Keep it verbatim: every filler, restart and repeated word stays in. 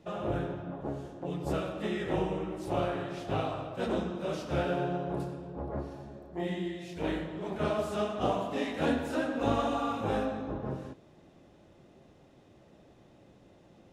Unser Tirol zwei Staaten unterstellt, wie streng und grausam auch die Grenzen waren.